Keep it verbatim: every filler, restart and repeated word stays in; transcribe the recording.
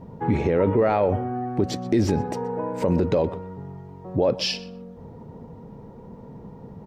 You hear a growl, which isn't from the dog. Watch.